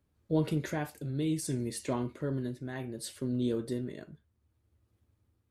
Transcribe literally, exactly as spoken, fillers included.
One can craft amazingly strong permanent magnets from neodymium.